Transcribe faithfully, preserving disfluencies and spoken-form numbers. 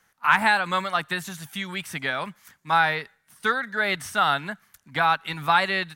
I had a moment like this just a few weeks ago. My third grade son got invited